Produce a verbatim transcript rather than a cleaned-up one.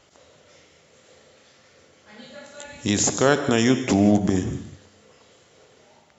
искать на ютубе